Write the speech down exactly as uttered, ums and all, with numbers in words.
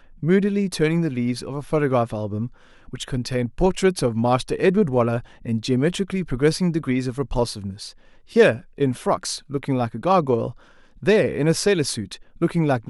moodily turning the leaves of a photograph album, which contained portraits of Master Edward Waller in geometrically progressing degrees of repulsiveness. Here, in frocks, looking like a gargoyle. There, in a sailor suit, looking like